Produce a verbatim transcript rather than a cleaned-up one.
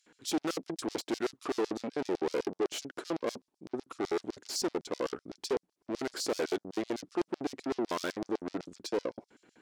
It should not be twisted or curled in any way, but should come up with a curve like a scimitar, the tip, when excited, being in a perpendicular line with the root of the tail.